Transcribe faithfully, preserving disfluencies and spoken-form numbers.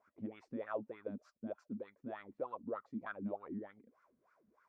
Can you stay healthy? That's that's the big thing. Phillip Brooks, you kind of know what you're going to get.